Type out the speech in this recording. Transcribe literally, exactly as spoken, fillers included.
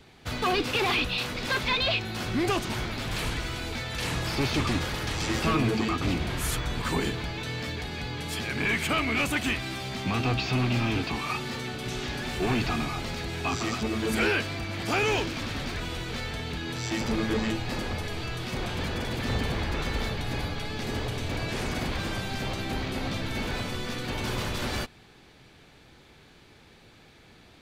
追いつけない。そちらに。なんだと。接触。ターゲット確認。そこへ。てめえか紫。また貴様に会えるとは。老いたな。赤。せえ、耐えろ。システム読み。